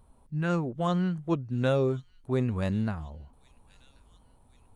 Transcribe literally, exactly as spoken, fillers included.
No one would know Win Wen now.